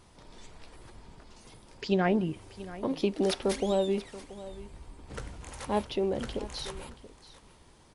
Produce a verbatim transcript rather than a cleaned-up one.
P ninety. P ninety. I'm keeping this purple heavy. Purple heavy. I have two medkits.